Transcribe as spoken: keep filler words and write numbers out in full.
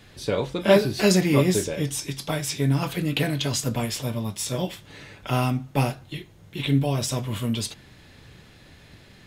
Itself, the bass as, is as it not is, too bad. it's it's basic enough, and you can adjust the bass level itself. Um, but you you can buy a subwoofer and just